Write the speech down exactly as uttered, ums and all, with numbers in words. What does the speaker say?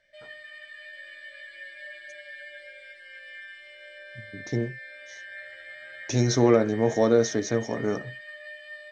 听听说了，你们活得水深火热。